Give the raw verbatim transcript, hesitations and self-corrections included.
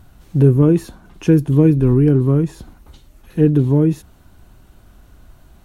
The voice, chest voice, the real voice, head voice,